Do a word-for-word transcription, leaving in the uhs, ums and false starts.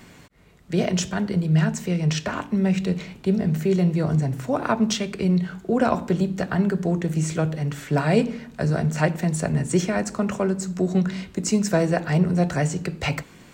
Wer entspannt in die Märzferien starten möchte, dem empfehlen wir unseren Vorabend-Check-In oder auch beliebte Angebote wie Slot and Fly, also ein Zeitfenster an der Sicherheitskontrolle zu buchen, beziehungsweise einen unserer dreißig Gepäck.